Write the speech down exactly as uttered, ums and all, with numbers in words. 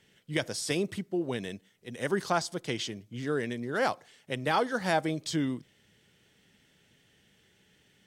You got the same people winning in every classification. You're in and you're out. And now you're having to